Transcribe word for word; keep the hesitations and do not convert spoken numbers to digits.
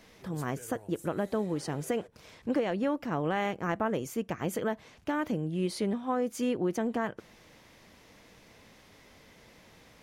同埋失業率咧都會上升。咁佢又要求咧艾巴尼斯解釋咧家庭預算開支會增加。